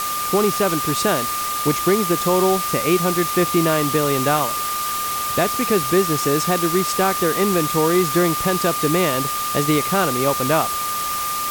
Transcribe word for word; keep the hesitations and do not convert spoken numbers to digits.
twenty-seven percent, which brings the total to eight hundred fifty-nine billion dollars. That's because businesses had to restock their inventories during pent-up demand as the economy opened up.